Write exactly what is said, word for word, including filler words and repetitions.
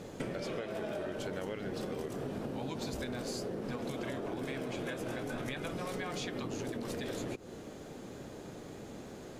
Aspektų, kurių čia nevardinsiu dabar. O Lupsis tai nes dėl tų trijų pralaimėjimų šilės, kad namie dar nelaimėjo, šiaip toks žaidimo stilius.